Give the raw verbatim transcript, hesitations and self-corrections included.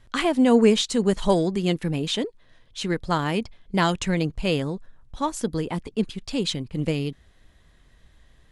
"I have no wish to withhold the information," she replied, now turning pale, possibly at the imputation conveyed.